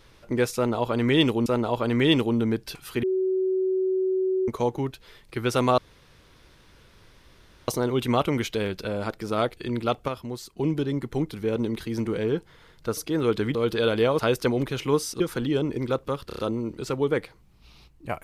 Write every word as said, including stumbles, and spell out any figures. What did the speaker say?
Gestern auch eine Medienrunde, dann auch eine Medienrunde mit Friedrich Korkut gewissermaßen ein Ultimatum gestellt. Er hat gesagt, in Gladbach muss unbedingt gepunktet werden im Krisenduell. Das gehen sollte. Wie sollte er da leer aus? Das heißt ja im Umkehrschluss, wir verlieren in Gladbach, dann ist er wohl weg. Ja,